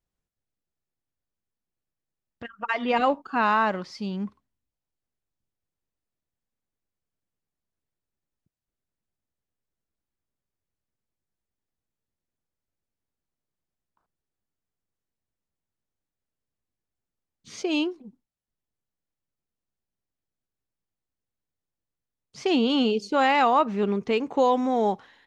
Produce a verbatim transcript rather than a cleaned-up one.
Avaliar o caro, sim. Sim, sim, isso é óbvio, não tem como.